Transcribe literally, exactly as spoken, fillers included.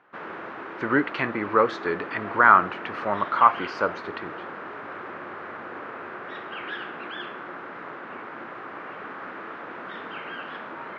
The root can be roasted and ground to form a coffee substitute.